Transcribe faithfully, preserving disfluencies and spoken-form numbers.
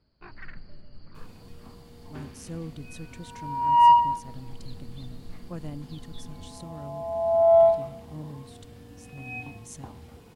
Right so did Sir Tristram when sickness had undertaken him, for then he took such sorrow that he almost slain himself.